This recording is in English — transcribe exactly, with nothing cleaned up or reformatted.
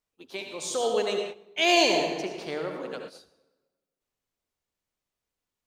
We can't go soul winning and take care of widows.